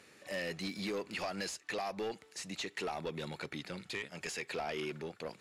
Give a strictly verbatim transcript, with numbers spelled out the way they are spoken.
eh, di io, Johannes Clabo, si dice Clabo, abbiamo capito, sì. Anche se Claebo, però